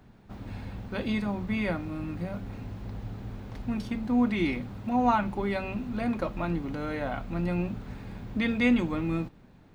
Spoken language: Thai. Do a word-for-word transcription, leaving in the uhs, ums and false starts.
และอีโทบี้อ่ะมึงแค่มึงคิดดูดิเมื่อวานกูยังเล่นกับมันอยู่เลยอ่ะมันยังดิ้นดิ้นอยู่บนมือ